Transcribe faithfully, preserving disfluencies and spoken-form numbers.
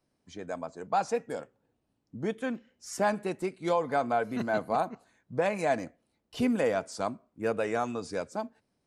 bir şeyden bahsediyorum. Bahsetmiyorum. Bütün sentetik yorganlar bilmem falan. Ben yani kimle yatsam ya da yalnız yatsam